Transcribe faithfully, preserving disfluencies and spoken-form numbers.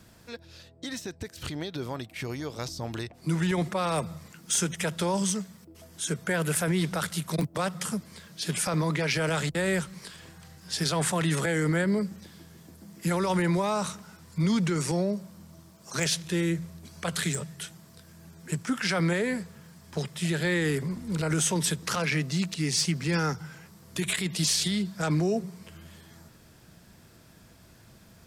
Il s'est exprimé devant les curieux rassemblés. N'oublions pas ceux de quatorze, ce père de famille parti combattre, cette femme engagée à l'arrière, ces enfants livrés à eux-mêmes. Et en leur mémoire, nous devons rester patriotes. Mais plus que jamais, pour tirer la leçon de cette tragédie qui est si bien décrite ici, à mots,